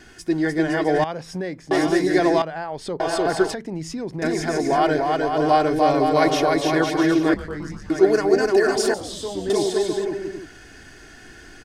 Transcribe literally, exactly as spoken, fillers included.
then you're going to have a lot of snakes. Now then you got a lot of owls. So, so by protecting these seals, now you have a lot of a lot of a lot of, lot of white sharks. They're crazy. But when I went out there, I saw so many.